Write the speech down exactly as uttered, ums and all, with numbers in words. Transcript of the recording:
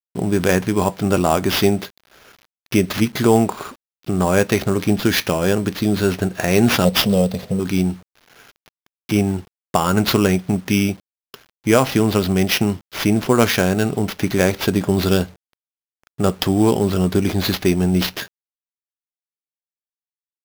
und wie weit wir überhaupt in der Lage sind, die Entwicklung neuer Technologien zu steuern, beziehungsweise den Einsatz neuer Technologien in Bahnen zu lenken, die ja für uns als Menschen sinnvoll erscheinen und die gleichzeitig unsere Natur, unsere natürlichen Systeme nicht